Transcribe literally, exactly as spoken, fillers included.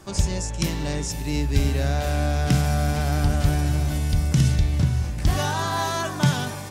Es quien la escribirá. Karma,